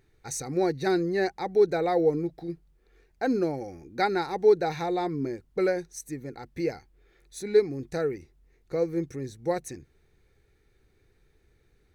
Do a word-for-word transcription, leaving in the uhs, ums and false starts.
Asamoah Gyan nye abodala wɔnuku. Enɔ Ghana abodaha la me kple Stephen Appiah, Sule Muntari, Kelvin Prince Boateng.